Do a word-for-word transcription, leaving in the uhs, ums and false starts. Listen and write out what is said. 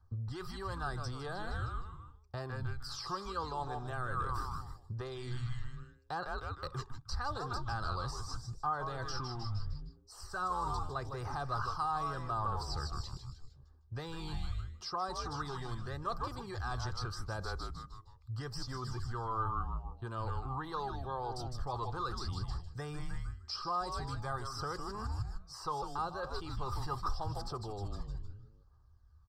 give you an idea and string you along a narrative. They An- talent analysts are there to sound like they have a high amount of certainty. They try to reel you in. They're not giving you adjectives that gives you the, your, you know, real world probability. They try to be very certain so other people feel comfortable